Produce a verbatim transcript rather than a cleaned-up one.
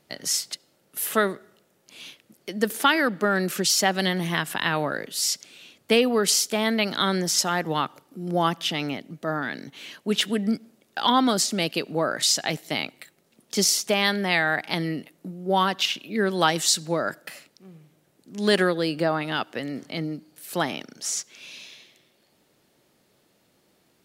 for the fire burned for seven and a half hours. They were standing on the sidewalk watching it burn, which would almost make it worse, I think, to stand there and watch your life's work mm. literally going up in, in flames.